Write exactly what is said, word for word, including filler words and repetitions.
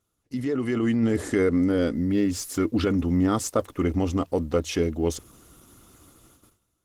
I wielu, wielu innych miejsc Urzędu Miasta, w których można oddać głos.